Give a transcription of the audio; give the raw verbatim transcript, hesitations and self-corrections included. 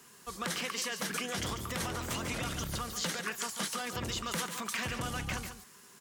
Man kennt dich als Beginner, trotzdem Motherfucking achtundzwanzig Battles, hast du's langsam nicht mehr satt, von keinem anerkannt.